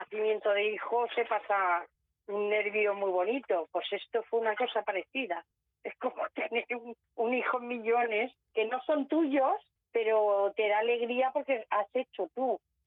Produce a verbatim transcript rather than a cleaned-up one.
nacimiento de hijo se pasa un nervio muy bonito. Pues esto fue una cosa parecida. Es como tener un, un hijo en millones que no son tuyos, pero te da alegría porque has hecho tú